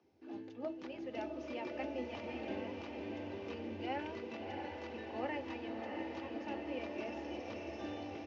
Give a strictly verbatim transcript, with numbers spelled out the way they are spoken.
Lalu ini sudah aku siapkan minyaknya ya, tinggal digoreng ayamnya satu-satu ya guys.